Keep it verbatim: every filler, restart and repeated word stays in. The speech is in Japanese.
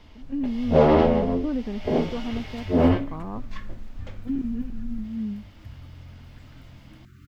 うんうん。そうですね。仕事を話し合ったりとか。うんうんうんうん。